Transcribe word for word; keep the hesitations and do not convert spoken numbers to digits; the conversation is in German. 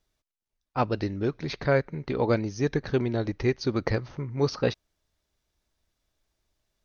Aber den Möglichkeiten, die organisierte Kriminalität zu bekämpfen, muss Rechnung